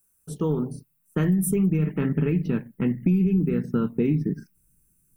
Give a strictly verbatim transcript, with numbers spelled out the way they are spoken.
stones, sensing their temperature and feeling their surfaces.